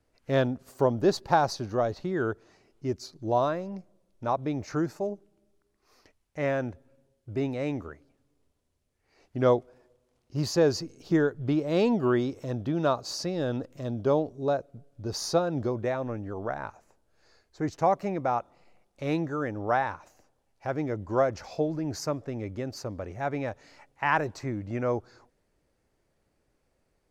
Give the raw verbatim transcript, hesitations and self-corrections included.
And from this passage right here, it's lying, not being truthful, and being angry. You know, he says here, be angry and do not sin, and don't let the sun go down on your wrath. So he's talking about anger and wrath, having a grudge, holding something against somebody, having an attitude, you know.